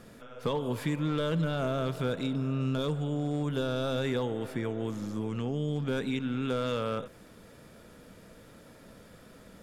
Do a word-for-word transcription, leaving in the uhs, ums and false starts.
فاغفر لنا فإنه لا يغفر الذنوب إلا